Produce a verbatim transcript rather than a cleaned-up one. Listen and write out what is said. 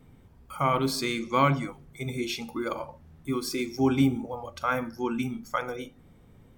how to say volume in Haitian Creole. You'll say volume one more time, volume finally.